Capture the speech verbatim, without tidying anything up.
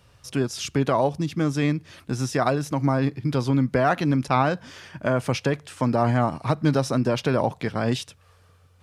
du jetzt später auch nicht mehr sehen. Das ist ja alles nochmal hinter so einem Berg in einem Tal äh, versteckt. Von daher hat mir das an der Stelle auch gereicht.